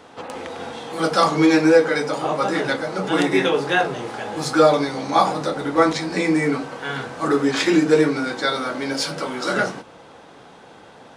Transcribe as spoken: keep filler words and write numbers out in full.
ولا من هنا كده تاخذ بديل لكن نبوي دي وسجار نيو وسجار نيو ما هو تقريبا شيء نينو أو بيخلي دليل من الجارة من الستة ويزكى